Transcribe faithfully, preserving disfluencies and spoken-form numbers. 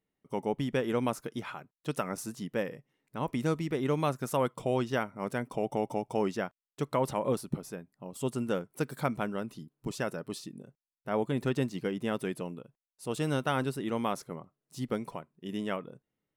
狗狗币被 Elon Musk 一喊就涨了十几倍，然后比特币被 Elon Musk 稍微抠一下，然后这样抠抠抠抠一下就高潮 百分之二十、哦、说真的这个看盘软体不下载不行了。来，我跟你推荐几个一定要追踪的。首先呢，当然就是 Elon Musk 嘛，基本款一定要的。